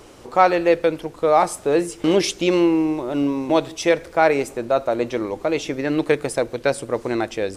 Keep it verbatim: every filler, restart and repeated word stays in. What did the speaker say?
Localele, pentru că astăzi nu știm în mod cert care este data alegerilor locale și evident nu cred că s-ar putea suprapune în aceea zi.